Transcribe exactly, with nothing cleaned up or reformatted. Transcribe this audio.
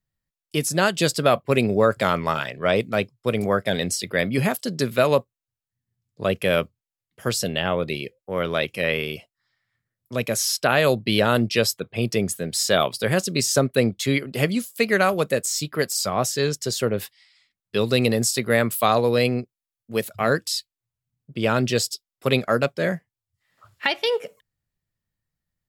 it's not just about putting work online, right? Like putting work on Instagram. You have to develop like a personality or like a like a style beyond just the paintings themselves. There has to be something to. Have you figured out what that secret sauce is to sort of building an Instagram following with art beyond just putting art up there? I think